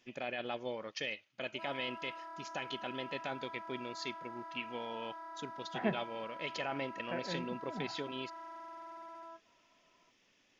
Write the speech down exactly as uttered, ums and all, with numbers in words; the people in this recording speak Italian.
entrare al lavoro, cioè praticamente ti stanchi talmente tanto che poi non sei produttivo sul posto di lavoro e chiaramente non Eh, essendo un eh, professionista